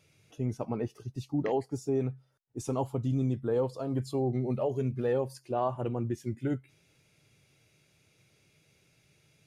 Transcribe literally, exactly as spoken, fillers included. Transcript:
Kings hat man echt richtig gut ausgesehen, ist dann auch verdient in die Playoffs eingezogen und auch in Playoffs, klar, hatte man ein bisschen Glück.